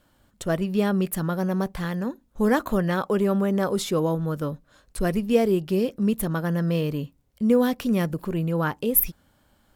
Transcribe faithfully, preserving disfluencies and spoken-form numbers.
Twarithia mita magana matano, hũra kona ũrĩ mwena ũcio wa ũmotho. Twarithia rĩngĩ mita magana merĩ. Nĩ wakinya thukuru-inĩ wa A C